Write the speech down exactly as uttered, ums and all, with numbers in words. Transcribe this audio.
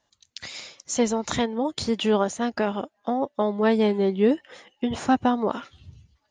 Ces entraînements, qui durent cinq heures, ont en moyenne lieu une fois par mois.